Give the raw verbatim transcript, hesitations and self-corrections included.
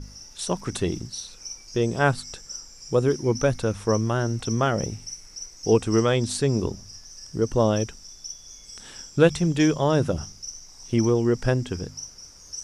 Socrates, being asked whether it were better for a man to marry or to remain single, replied, "Let him do either, he will repent of it."